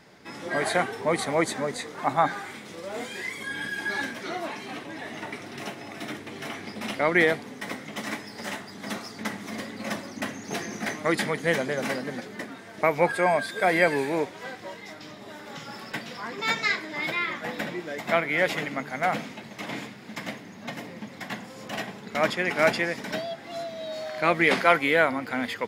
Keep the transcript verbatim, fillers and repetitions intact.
Mojcie, mojcie, mojcie, mojcie. Aha. Gabriel. Mojcie, mojcie, 내려, 내려, 내려, 내려. 밥 먹죠. 스카이야, 부부. 가르기야, 신이만 가나. 가치래, 가치래. Gabriel, 가르기야, 만 가나 시고.